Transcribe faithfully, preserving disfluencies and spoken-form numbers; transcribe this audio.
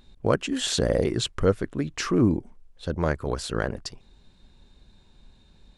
"What you say is perfectly true," said Michael with serenity.